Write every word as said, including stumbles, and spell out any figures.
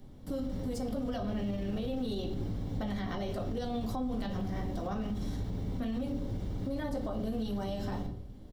คือคือฉันก็รู้แหละว่ามันไม่ได้มีปัญหาอะไรกับเรื่องข้อมูลการทำงานแต่ว่ามันมันไม่ไม่น่าจะปล่อยเรื่องนี้ไว้ค่ะ